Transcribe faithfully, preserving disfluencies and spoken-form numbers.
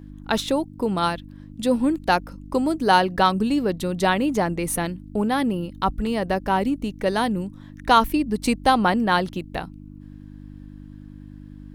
ਅਸ਼ੋਕ ਕੁਮਾਰ, ਜੋ ਹੁਣ ਤੱਕ ਕੁਮੁਦਲਾਲ ਗਾਂਗੁਲੀ ਵਜੋਂ ਜਾਣੇ ਜਾਂਦੇ ਸਨ, ਉਨ੍ਹਾਂ ਨੇ ਆਪਣੀ ਅਦਾਕਾਰੀ ਦੀ ਕਲਾ ਨੂੰ ਕਾਫ਼ੀ ਦੁਚਿੱਤਾ ਮਨ ਨਾਲ ਕੀਤਾ।